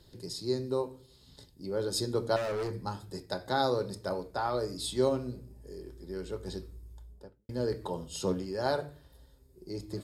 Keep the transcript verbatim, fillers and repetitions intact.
Creciendo y vaya siendo cada vez más destacado en esta octava edición, eh, creo yo que se termina de consolidar este